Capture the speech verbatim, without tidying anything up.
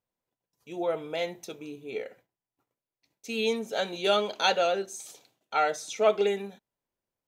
You were meant to be here. Teens and young adults are struggling